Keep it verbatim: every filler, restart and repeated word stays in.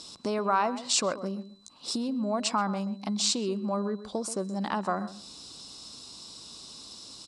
They arrived shortly, he more charming and she more repulsive than ever.